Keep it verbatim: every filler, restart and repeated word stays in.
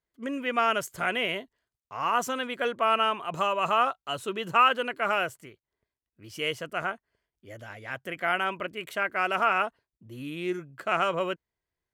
अस्मिन् विमानस्थाने आसनविकल्पानाम् अभावः असुविधाजनकः अस्ति, विशेषतः यदा यात्रिकाणां प्रतीक्षाकालः दीर्घः भवति।